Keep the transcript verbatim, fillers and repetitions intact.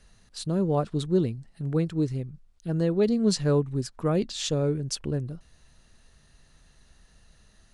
Snow White was willing and went with him, and their wedding was held with great show and splendour.